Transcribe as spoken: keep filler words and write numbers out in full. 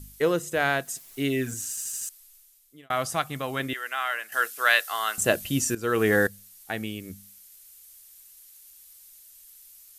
Illistadt is, you know, I was talking about Wendy Renard and her threat on set pieces earlier. I mean,